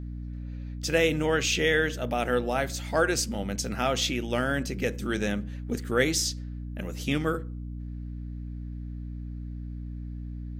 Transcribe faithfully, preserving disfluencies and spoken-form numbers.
Today, Nora shares about her life's hardest moments and how she learned to get through them with grace and with humor.